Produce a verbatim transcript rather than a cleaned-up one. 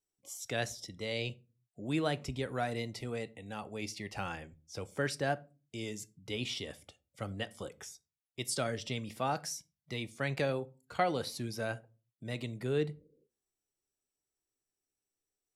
discuss today. We like to get right into it and not waste your time. So first up is Day Shift from Netflix. It stars Jamie Foxx, Dave Franco, Carlos Souza, Megan Good,